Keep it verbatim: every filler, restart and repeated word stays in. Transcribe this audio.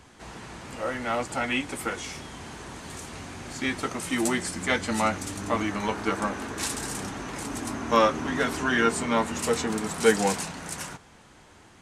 Alright, now it's time to eat the fish. See, it took a few weeks to catch them. I probably even look different. But we got three, that's enough, especially with this big one.